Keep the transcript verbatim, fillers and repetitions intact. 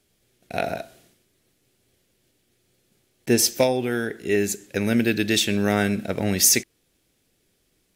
Uh, this folder is a limited edition run of only six